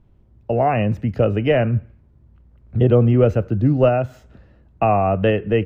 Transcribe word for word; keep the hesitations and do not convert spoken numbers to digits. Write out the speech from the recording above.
alliance because, again, NATO and the U S have to do less. Uh, they, they